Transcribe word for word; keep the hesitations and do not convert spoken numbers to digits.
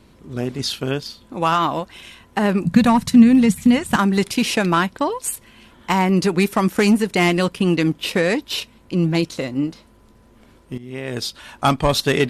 Ladies first. Wow. Um, good afternoon, listeners. I'm Letitia Michaels, and we're from Friends of Daniel Kingdom Church in Maitland. Yes. I'm Pastor Ed